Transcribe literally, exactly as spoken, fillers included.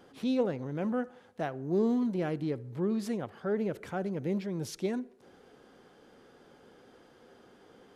Healing, remember that wound, the idea of bruising, of hurting, of cutting, of injuring the skin?